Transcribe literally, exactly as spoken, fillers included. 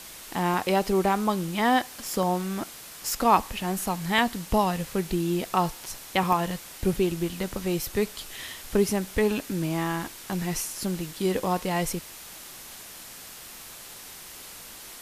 Jeg tror det er mange som skaper seg en sannhet bare fordi at jeg har et profilbilde på Facebook, for eksempel med en hest som ligger, og at jeg sitter